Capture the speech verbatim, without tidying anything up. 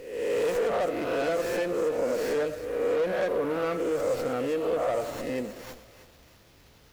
Este particular centro comercial cuenta con un amplio estacionamiento para sus clientes.